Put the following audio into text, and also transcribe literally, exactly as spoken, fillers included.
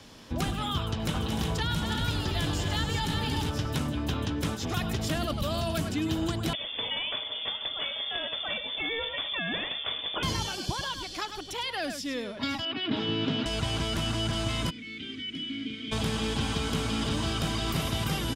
Potato shoot.